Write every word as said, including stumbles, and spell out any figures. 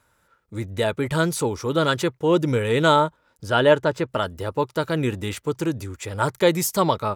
विद्यापीठांत संशोधनाचें पद मेळयना जाल्यार ताचे प्राध्यापक ताका निर्देशपत्र दिवचे नात काय दिसता म्हाका.